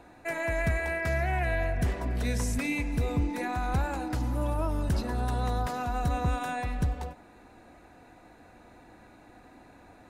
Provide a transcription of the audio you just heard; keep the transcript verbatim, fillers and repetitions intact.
किसी को प्यार हो जाए।